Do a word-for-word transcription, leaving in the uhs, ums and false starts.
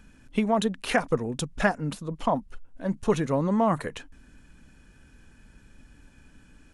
He wanted capital to patent the pump and put it on the market.